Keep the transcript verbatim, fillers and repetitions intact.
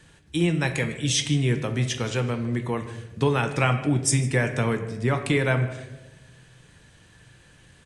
Én nekem is kinyílt a bicska zsebem, amikor Donald Trump úgy cinkelte, hogy ja kérem,